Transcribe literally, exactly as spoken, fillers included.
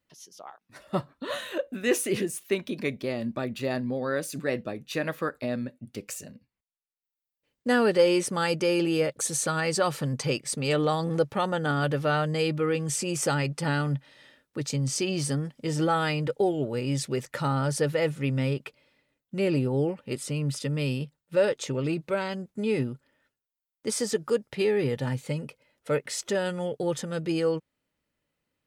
purposes are. This is Thinking Again by Jan Morris, read by Jennifer M. Dixon. Nowadays, my daily exercise often takes me along the promenade of our neighbouring seaside town, which in season is lined always with cars of every make, nearly all, it seems to me, virtually brand new. This is a good period, I think, for external automobile